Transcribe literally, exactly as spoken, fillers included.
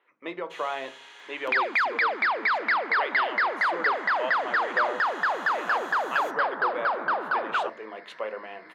Maybe I'll try it. Maybe I'll wait and see what other people are saying. But right now, it's sort of off my radar. And I would, I would rather go back and finish something like Spider-Man